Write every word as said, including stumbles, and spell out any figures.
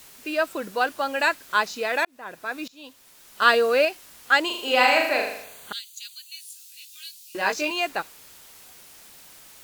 भारतीय फुटबॉल पंगडाक आशियाडाक धाडपा विशीं आय ओ ए आनी ए आय एफ एफ हांचे मदली झगडी पळोवन निराशेणी येता.